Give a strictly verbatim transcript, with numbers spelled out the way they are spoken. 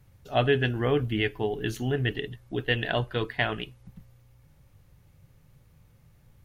other than road vehicle is limited within Elko County.